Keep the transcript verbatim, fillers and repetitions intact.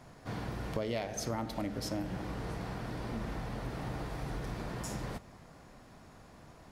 But yeah, it's around twenty percent.